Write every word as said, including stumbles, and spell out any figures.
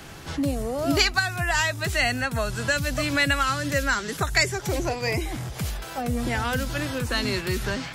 नेपालबाट आएपछि हेर्न भाउजू तपाईँ दुई महिनामा आउन्जेलमा हामीले सकाइसक्छौँ सबै यहाँ अरू पनि खुर्सानीहरू रहेछ